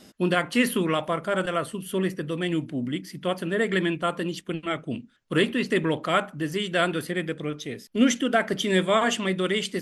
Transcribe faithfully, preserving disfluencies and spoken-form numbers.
unde accesul la parcarea de la subsol este domeniul public, situație nereglementată nici până acum. Proiectul este blocat de zeci de ani de o serie de procese. Nu știu dacă cineva își mai dorește